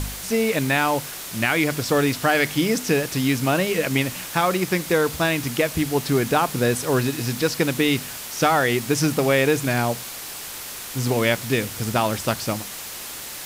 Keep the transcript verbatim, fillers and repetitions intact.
and now now you have to store these private keys to, to use money. I mean, how do you think they're planning to get people to adopt this? Or is it, is it just going to be, sorry, this is the way it is now. This is what we have to do because the dollar sucks so much.